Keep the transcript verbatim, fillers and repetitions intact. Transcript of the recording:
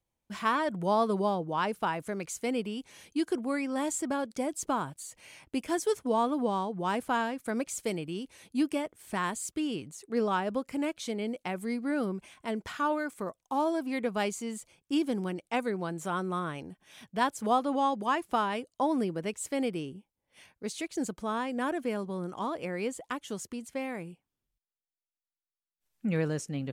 had wall-to-wall Wi-Fi from Xfinity, you could worry less about dead spots. Because with wall-to-wall Wi-Fi from Xfinity, you get fast speeds, reliable connection in every room, and power for all of your devices, even when everyone's online. That's wall-to-wall Wi-Fi only with Xfinity. Restrictions apply, not available in all areas. Actual speeds vary. You're listening to